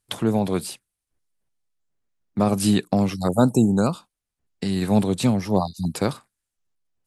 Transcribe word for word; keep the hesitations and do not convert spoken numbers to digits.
le vendredi. Mardi, on joue à vingt et une heures et vendredi, on joue à vingt heures.